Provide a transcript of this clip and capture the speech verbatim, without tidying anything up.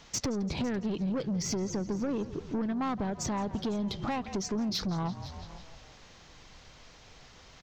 still interrogating witnesses of the rape when a mob outside began to practice lynch law.